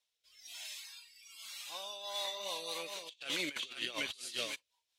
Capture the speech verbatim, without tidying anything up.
شمیم گلجا